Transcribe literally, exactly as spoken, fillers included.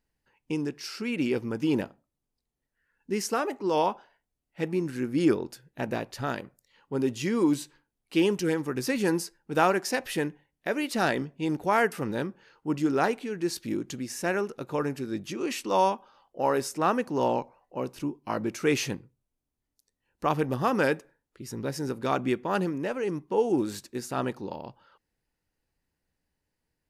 in the Treaty of Medina. The Islamic law had been revealed at that time, when the Jews came to him for decisions. Without exception, every time he inquired from them, would you like your dispute to be settled according to the Jewish law or Islamic law or through arbitration? Prophet Muhammad, peace and blessings of God be upon him, never imposed Islamic law